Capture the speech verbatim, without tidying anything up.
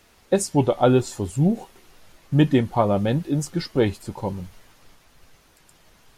Es wurde alles versucht, mit dem Parlament ins Gespräch zu kommen.